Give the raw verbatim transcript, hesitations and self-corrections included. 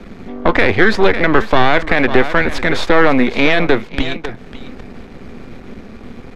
Okay, here's lick number five, kind of different. It's going to start on the and of beat.